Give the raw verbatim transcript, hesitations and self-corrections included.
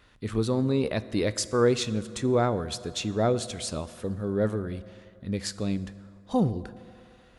It was only at the expiration of two hours that she roused herself from her reverie and exclaimed, "Hold!